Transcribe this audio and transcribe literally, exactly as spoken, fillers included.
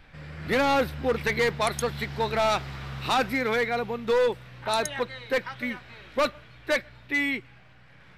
দিনাজপুর থেকে পার্শ্ব শিক্ষকরা হাজির হয়ে গেল বন্ধু। তার প্রত্যেকটি প্রত্যেকটি